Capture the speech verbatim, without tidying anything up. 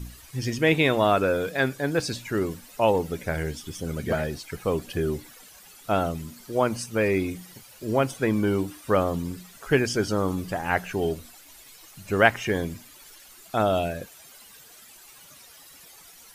Because he's making a lot of, and, and this is true of all of the Cahiers du Cinema guys, right. Truffaut too. Um, once they once they move from criticism to actual direction, uh,